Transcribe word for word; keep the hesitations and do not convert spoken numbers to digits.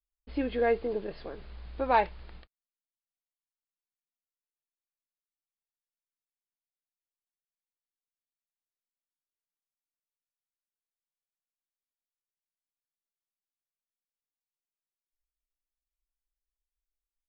see what you guys think of this one. Bye-bye.